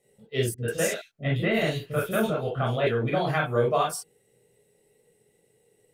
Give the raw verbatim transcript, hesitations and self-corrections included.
is the sale. And then fulfillment will come later. We don't have robots